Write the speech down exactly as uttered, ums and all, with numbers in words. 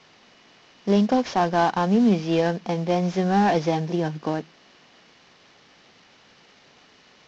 Lengkok Saga Army Museum and Benzema Assembly of God